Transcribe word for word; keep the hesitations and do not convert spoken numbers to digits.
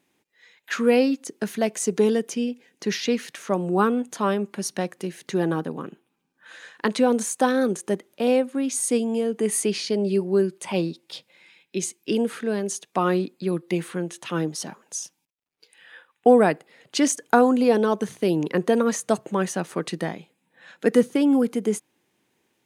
Create a flexibility to shift from one time perspective to another one. And to understand that every single decision you will take is influenced by your different time zones. Alright, just only another thing, and then I stop myself for today. But the thing with the decision